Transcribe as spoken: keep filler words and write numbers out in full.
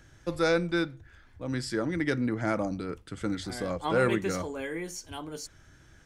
It's ended. Let me see. I'm gonna get a new hat on to to finish this right, off. I'm there gonna make we this go. Hilarious, and I'm gonna.